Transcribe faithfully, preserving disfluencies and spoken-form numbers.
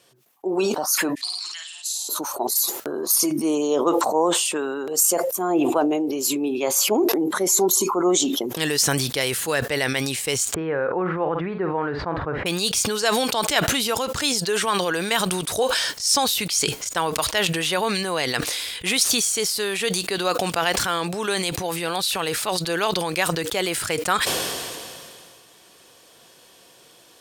Oui, parce que souffrance. Euh, c'est des reproches, euh, certains y voient même des humiliations, une pression psychologique. Le syndicat F O appelle à manifester euh, aujourd'hui devant le centre Phoenix. Nous avons tenté à plusieurs reprises de joindre le maire d'Outreau sans succès. C'est un reportage de Jérôme Noël. Justice, c'est ce jeudi que doit comparaître un boulonnais pour violence sur les forces de l'ordre en gare de Calais-Frétin.